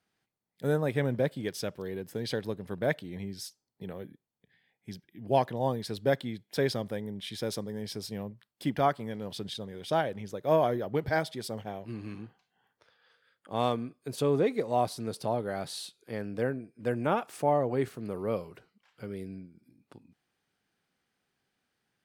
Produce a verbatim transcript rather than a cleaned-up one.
And then like him and Becky get separated. So then he starts looking for Becky, and he's, you know, he's walking along. He says, Becky, say something. And she says something. And he says, you know, keep talking. And all of a sudden she's on the other side. And he's like, oh, I, I went past you somehow. Mm-hmm. Um, and so they get lost in this tall grass, and they're, they're not far away from the road. I mean,